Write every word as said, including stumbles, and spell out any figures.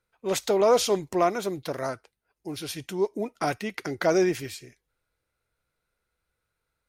Les teulades són planes amb terrat, on se situa un àtic en cada edifici.